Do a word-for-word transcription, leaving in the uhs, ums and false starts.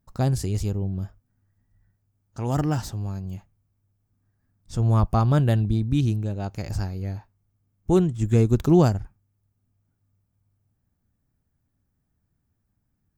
Bahkan seisi rumah. Keluarlah semuanya. Semua paman dan bibi hingga kakek saya pun juga ikut keluar.